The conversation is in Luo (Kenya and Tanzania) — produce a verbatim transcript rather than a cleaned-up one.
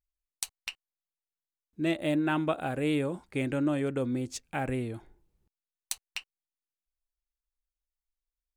Ne en namba ariyo kendo noyudo mich ariyo.